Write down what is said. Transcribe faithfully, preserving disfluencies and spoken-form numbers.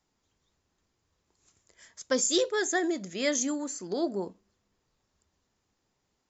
спасибо за медвежью услугу